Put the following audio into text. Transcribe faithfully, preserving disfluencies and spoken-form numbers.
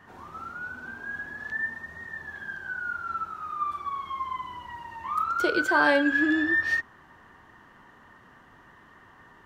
Take your time.